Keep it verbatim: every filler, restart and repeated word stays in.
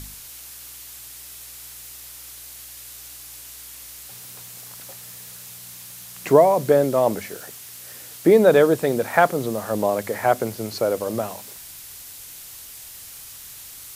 Draw a bend embouchure. Being that everything that happens in the harmonica happens inside of our mouth,